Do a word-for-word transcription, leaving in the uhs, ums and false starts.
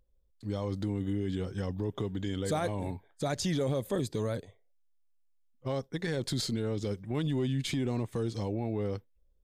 Y'all was doing good. Y'all, y'all broke up and then later so I, on. So I cheated on her first though, right? Uh, they could have two scenarios. Like one where you cheated on her first, or one where